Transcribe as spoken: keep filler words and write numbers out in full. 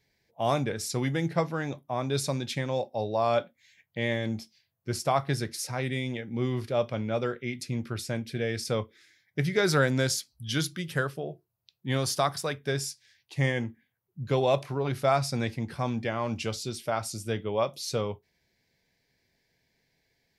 Ondas. So we've been covering Ondas on the channel a lot, and the stock is exciting. It moved up another eighteen percent today. So if you guys are in this, just be careful. You know, stocks like this can go up really fast and they can come down just as fast as they go up. So